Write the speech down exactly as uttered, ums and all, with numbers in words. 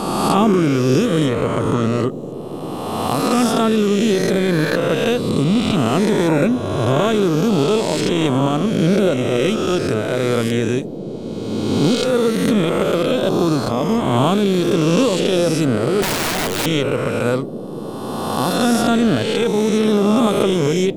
ஆவணங்களில் வெளியேற்றப்பட்டுள்ளனர். ஆப்கானிஸ்தானிலிருந்து ஏற்கனவே மீட்கப்பட்ட தொண்ணூற்றி நான்கு பேருடன் ஹவாயிலிருந்து முதல் ஆஸ்திரேலிய விமானம் இன்று அதிகாலை பெர்த்தில் தரையிறங்கியது. நூற்றி அறுபதுக்கும் மேற்பட்டவர்கள் அப்போது காபூல் விமான நிலையத்திலிருந்து ஆஸ்திரேலிய அரசின் வெளியேற்றப்பட்டனர். ஆப்கானிஸ்தானின் மற்ற பகுதிகளிலிருந்து மக்களை வெளியே